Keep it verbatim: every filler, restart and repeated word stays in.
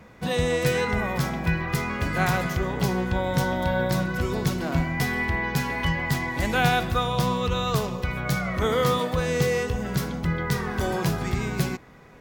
Day long, and I drove on through the night, and I thought of her.